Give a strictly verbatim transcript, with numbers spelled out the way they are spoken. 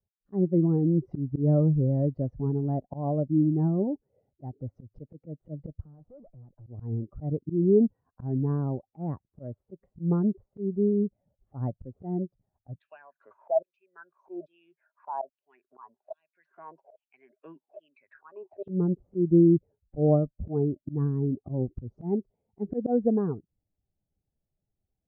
Hi everyone, Susie O here. Just want to let all of you know that the certificates of deposit at Alliant Credit Union are now at for a six-month C D, five percent, a twelve to seventeen-month C D, five point one five percent, and an eighteen to twenty-three-month C D, four point nine zero percent. And for those amounts